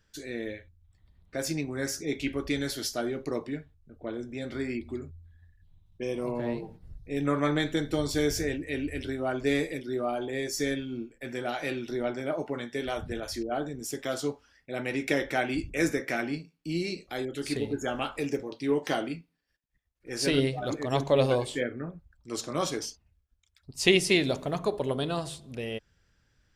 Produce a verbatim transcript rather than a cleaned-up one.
Eh, casi ningún equipo tiene su estadio propio, lo cual es bien ridículo. Pero okay. eh, normalmente entonces el, el, el rival de el rival es el, el, de la, el rival de la oponente de la, de la ciudad. En este caso, el América de Cali es de Cali y hay otro equipo sí. que se llama el Deportivo Cali. Es sí, rival, los conozco los dos. Externo. ¿Los conoces? Sí, sí, los conozco por lo menos de